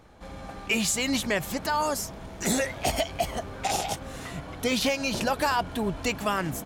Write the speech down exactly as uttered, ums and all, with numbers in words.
Ich sehe nicht mehr fit aus? Dich häng ich locker ab, du Dickwanst.